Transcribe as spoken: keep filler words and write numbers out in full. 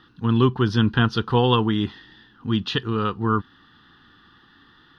when Luke was in Pensacola, we we ch uh, were